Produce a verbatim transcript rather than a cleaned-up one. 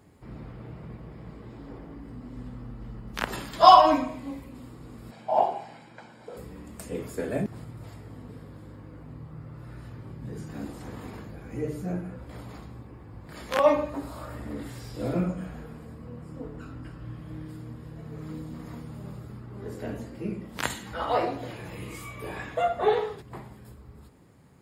Oh! Oh! Excelente. Descansa la cabeza. Oh. Eso. Descansa aquí. Ay. Ahí está.